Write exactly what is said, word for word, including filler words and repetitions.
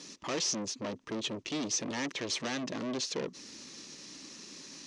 Parsons might preach on peace, and actors rant undisturbed.